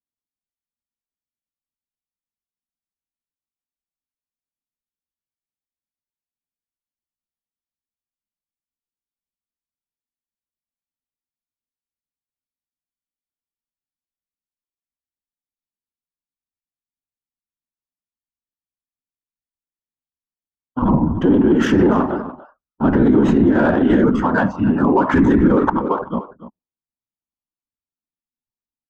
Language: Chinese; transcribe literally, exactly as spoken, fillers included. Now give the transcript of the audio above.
嗯，对对，是这样的。啊，这个游戏也也有挑战性，我之前没有打过。